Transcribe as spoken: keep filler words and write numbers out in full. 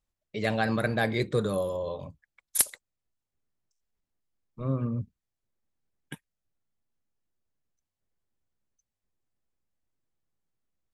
Eh, jangan merendah gitu dong. Hmm.